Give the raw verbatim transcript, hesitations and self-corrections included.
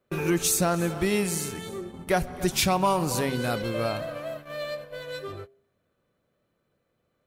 Rüksəni biz qətti kaman Zeynəbivə.